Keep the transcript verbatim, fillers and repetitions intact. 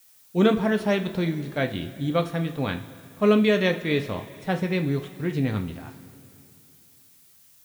오는 팔월 사일부터 육일까지 이박 삼일 동안 컬럼비아 대학교에서 차세대 무역스쿨을 진행합니다.